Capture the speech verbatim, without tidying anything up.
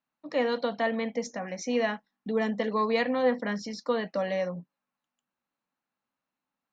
quedó totalmente establecida durante el gobierno de Francisco de Toledo.